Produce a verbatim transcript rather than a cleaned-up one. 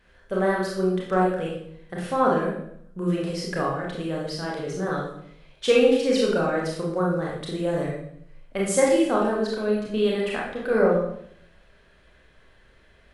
The lamps winked brightly, and father, moving his cigar to the other side of his mouth, changed his regards from one lamp to the other, and said he thought I was growing to be an attractive girl.